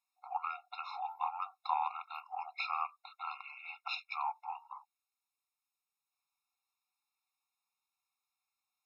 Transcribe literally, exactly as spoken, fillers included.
ponente fondamentale dei concerti degli X Japan.